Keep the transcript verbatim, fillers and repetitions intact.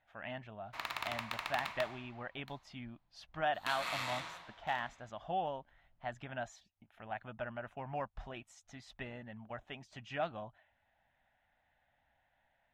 for Angela, and the fact that we were able to spread out amongst the cast as a whole has given us, for lack of a better metaphor, more plates to spin and more things to juggle.